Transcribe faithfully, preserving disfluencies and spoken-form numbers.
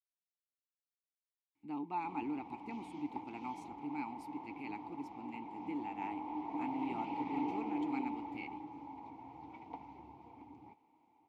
Da Obama, allora partiamo subito con la nostra prima ospite, che è la corrispondente della RAI a New York. Buongiorno Giovanna Botteri.